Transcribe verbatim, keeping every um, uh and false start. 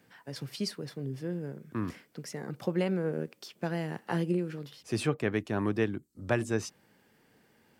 à son fils ou à son neveu. Mmh. Donc c'est un problème qui paraît à, à régler aujourd'hui. C'est sûr qu'avec un modèle balsacien,